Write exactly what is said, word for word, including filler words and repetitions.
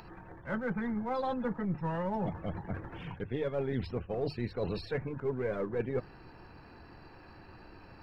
Everything well under control. If he ever leaves the force, he's got a second career ready.